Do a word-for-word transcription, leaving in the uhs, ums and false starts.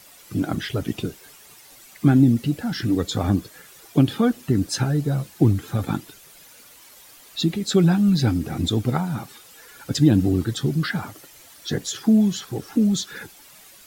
Bin am Schlawittel. Man nimmt die Taschenuhr zur Hand und folgt dem Zeiger unverwandt. Sie geht so langsam dann, so brav, als wie ein wohlgezogen Schaf, setzt Fuß vor Fuß,